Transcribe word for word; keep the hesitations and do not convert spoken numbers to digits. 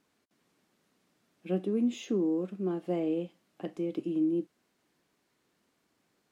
Rydw i'n siŵr mai fe ydy'r un i